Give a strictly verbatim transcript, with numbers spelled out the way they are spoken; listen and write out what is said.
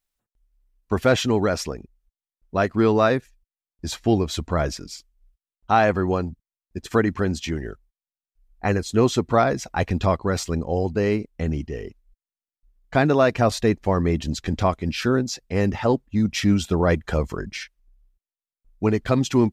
Professional wrestling, like real life, is full of surprises. Hi, everyone. It's Freddie Prinze Junior And it's no surprise I can talk wrestling all day, any day. Kind of like how State Farm agents can talk insurance and help you choose the right coverage. When it comes to